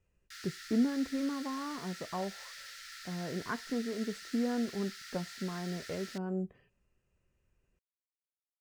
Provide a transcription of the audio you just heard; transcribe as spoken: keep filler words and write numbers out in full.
das immer ein Thema war, also auch äh, in Aktien zu investieren und dass meine Eltern